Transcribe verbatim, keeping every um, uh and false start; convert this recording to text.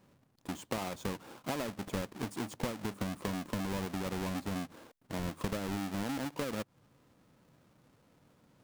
to Spa. So I like the track. It's it's quite different from, from a lot of the other ones, and uh, for that reason, I'm, I'm quite happy.